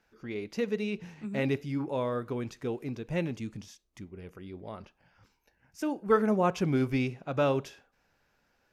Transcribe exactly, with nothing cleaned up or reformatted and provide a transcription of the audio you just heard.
creativity. Mm-hmm. And if you are going to go independent, you can just do whatever you want. So we're going to watch a movie about